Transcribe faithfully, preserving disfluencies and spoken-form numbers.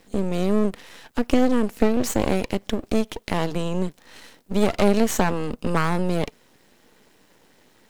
i maven og givet dig en følelse af, at du ikke er alene. Vi er alle sammen meget mere